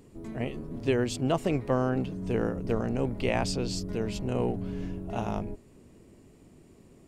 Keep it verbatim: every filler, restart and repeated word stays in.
Right? There's nothing burned. There, there are no gases. There's no um,